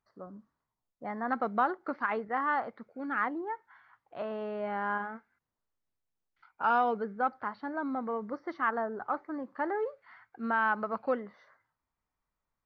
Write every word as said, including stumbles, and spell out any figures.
اصلا. يعني انا ببلك فعايزاها تكون عالية. اه. آه، بالظبط، عشان لما ببصش على ال- اصلا الكالوري ما ما باكلش.